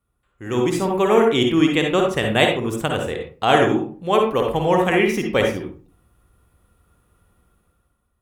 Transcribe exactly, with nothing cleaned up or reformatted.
ৰবি শংকৰৰ এইটো উইকেণ্ডত চেন্নাইত অনুষ্ঠান আছে আৰু মই প্ৰথমৰ শাৰীৰ চিট পাইছোঁ।